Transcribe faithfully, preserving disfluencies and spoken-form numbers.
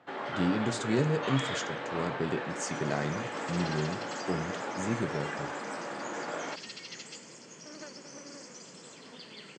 Die industrielle Infrastruktur bildeten Ziegelei, Mühlen und Sägewerke.